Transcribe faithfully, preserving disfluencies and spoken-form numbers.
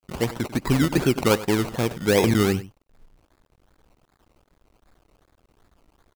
Das ist die politische Glaubwürdigkeit der Union.